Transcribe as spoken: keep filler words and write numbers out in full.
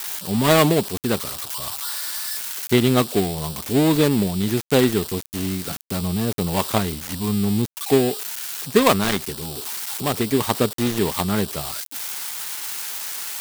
お前はもう年だからとか、競輪学校なんか当然もうはたち以上年が下のね、その若い自分の息子ではないけど、まあ結局はたち以上離れた